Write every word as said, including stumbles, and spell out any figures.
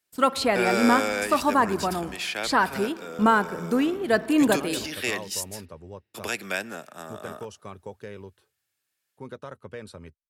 सुरक्षा र्यालीमा सहभागी बनौं। साथै माघ दुई र तीन गते Bregman. Kuten koskaan kokeilut? Kuinka tarkka bensamit